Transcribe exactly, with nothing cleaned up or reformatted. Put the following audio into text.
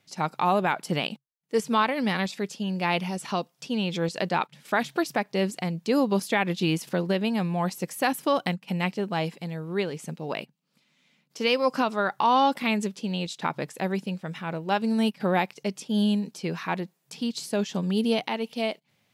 to talk all about today. This Modern Manners for Teen guide has helped teenagers adopt fresh perspectives and doable strategies for living a more successful and connected life in a really simple way. Today, we'll cover all kinds of teenage topics, everything from how to lovingly correct a teen to how to teach social media etiquette,